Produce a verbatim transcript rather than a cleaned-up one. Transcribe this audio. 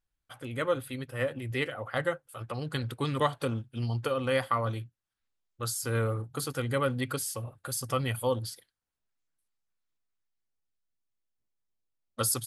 تحت الجبل في متهيألي دير أو حاجة، فأنت ممكن تكون رحت ال- المنطقة اللي هي حواليه. بس آه، قصة الجبل دي قصة قصة تانية خالص يعني. بس